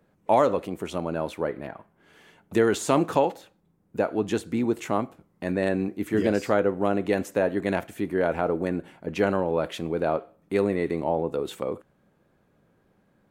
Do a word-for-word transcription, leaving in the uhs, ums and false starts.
are looking for someone else right now. There is some cult that will just be with Trump, and then if you're yes. going to try to run against that, you're going to have to figure out how to win a general election without alienating all of those folks.